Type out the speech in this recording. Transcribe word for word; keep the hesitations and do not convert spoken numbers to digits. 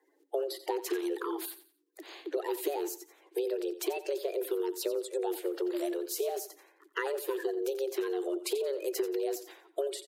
und Dateien auf. Du erfährst, wie du die tägliche Informationsüberflutung reduzierst, einfache digitale Routinen etablierst und